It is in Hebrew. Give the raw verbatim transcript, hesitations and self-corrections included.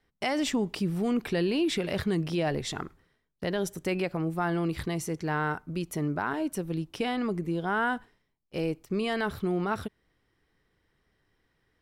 איזשהו כיוון כללי של איך נגיע לשם. בסדר, אסטרטגיה כמובן לא נכנסת ל-bits and bytes, אבל היא כן מגדירה את מי אנחנו, מה